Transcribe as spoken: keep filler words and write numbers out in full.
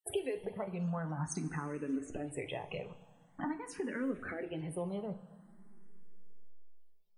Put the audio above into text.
Let's give it the cardigan more lasting power than the Spencer jacket. And I guess for the Earl of Cardigan, his only other